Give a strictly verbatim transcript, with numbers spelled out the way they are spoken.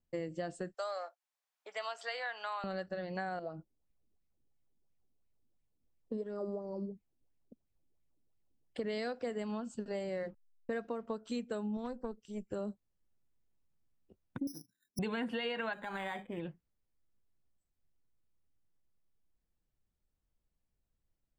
eh, ya sé todo. Y Demon Slayer no, no lo he terminado. Pero um, creo que Demon Slayer, pero por poquito, muy poquito. Demon Slayer o Akame ga Kill.